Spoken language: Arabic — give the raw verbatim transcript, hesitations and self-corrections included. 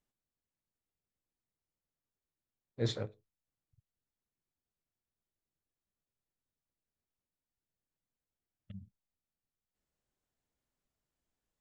اسأل.